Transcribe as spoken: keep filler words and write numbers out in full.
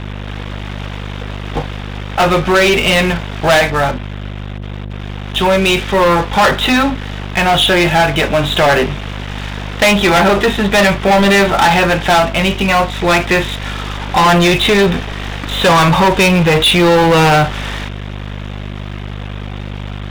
of a braid-in rag rub. Join me for part two, and I'll show you how to get one started. Thank you. I hope this has been informative. I haven't found anything else like this on YouTube, so I'm hoping that you'll uh,